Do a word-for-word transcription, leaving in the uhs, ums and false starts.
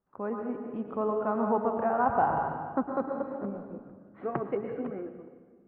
coisa e colocando roupa pra lavar. Pronto, é isso mesmo.